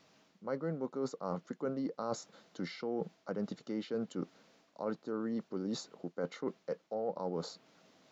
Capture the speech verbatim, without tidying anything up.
Migrant workers are frequently asked to show identification to auxiliary police who patrol at all hours.